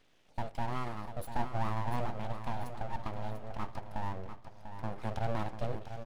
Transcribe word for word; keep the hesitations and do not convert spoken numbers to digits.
el que ahora ha visto jugar en América y estuvo también un rato con, con Henry Martin,